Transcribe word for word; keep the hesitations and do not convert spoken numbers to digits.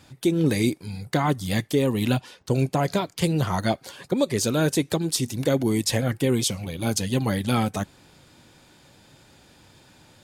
經理吳嘉儀啊 Gary 啦，同大家傾下噶。咁啊，其實咧，即係今次點解會請阿 Gary 上嚟咧，就係因為啦，大